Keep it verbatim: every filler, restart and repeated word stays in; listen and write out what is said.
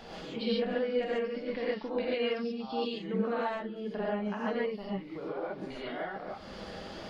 že byly teroristické skupiny rozmítí nukleární zbraně Americe.